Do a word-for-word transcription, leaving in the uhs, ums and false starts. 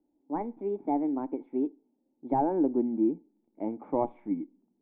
one thirty-seven Market Street, Jalan Legundi, and Cross Street.